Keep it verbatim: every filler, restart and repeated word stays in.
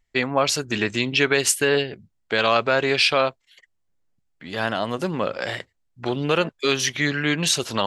Şeyin varsa dilediğince beste, beraber yaşa. Yani anladın mı? Eh, Bunların özgürlüğünü satın al.